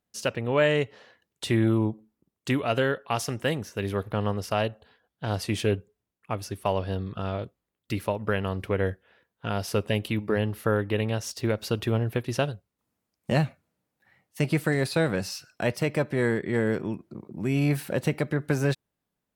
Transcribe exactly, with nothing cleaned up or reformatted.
stepping away to do other awesome things that he's working on on the side. Uh, so you should obviously follow him, uh, Default Bryn on Twitter. Uh, so thank you, Bryn, for getting us to episode two hundred fifty-seven. Yeah. Thank you for your service. I take up your, your leave. I take up your position.